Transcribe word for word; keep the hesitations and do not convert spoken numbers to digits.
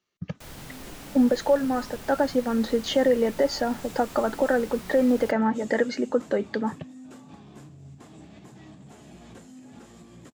Umbes kolm aastat tagasi vandusid Cheryl ja Tessa, et hakkavad korralikult trenni tegema ja tervislikult toituma.